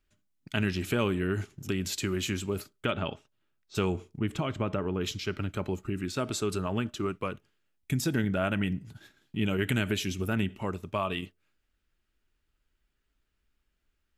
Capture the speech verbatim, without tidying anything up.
energy failure leads to issues with gut health. So we've talked about that relationship in a couple of previous episodes, and I'll link to it. But considering that, I mean, you know, you're going to have issues with any part of the body.